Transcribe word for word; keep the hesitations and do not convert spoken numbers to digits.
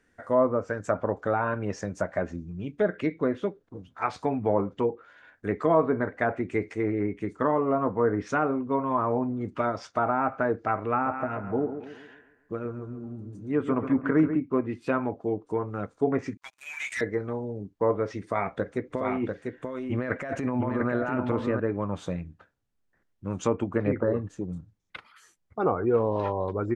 cosa senza proclami e senza casini, perché questo ha sconvolto le cose, mercati che, che- che crollano, poi risalgono a ogni pa- sparata e parlata. Boh. Ehm, Io sono più critico, diciamo, co- con, come si comunica che non cosa si fa, perché poi i mercati in un modo o nell'altro si adeguano sempre. Non so tu che ne Sì, pensi. ma no, io